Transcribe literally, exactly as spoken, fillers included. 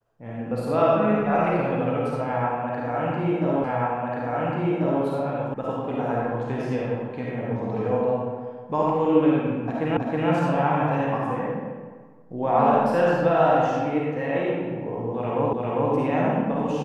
يعني بس بقى كانت عندي كان من غير ثانوية عامة. أنا كانت عندي أول أنا كانت عندي أول سنة باخد باخد كل حاجة، باخد فيزياء، باخد كيمياء، باخد رياضة، باخد كل ال... أكنها أكنها ثانوية عامة تاني حرفيا. وعلى أساس بقى الجي بي إيه بتاعي ودرجات درجاتي يعني بخش